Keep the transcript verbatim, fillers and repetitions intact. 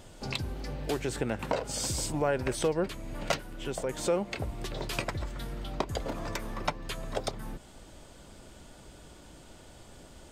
We're just gonna slide this over, just like so.